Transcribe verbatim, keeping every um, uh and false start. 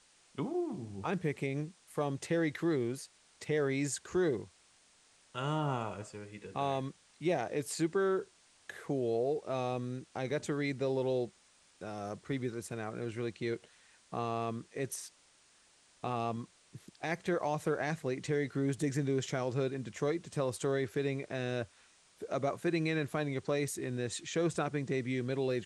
Ooh. I'm picking from Terry Crews, Terry's Crew. Ah, I see what he did there. Um, yeah, it's super cool. Um, I got to read the little uh, preview they sent out, and it was really cute. Um, it's um, actor, author, athlete Terry Crews digs into his childhood in Detroit to tell a story fitting uh, about fitting in and finding your place in this show-stopping debut middle-aged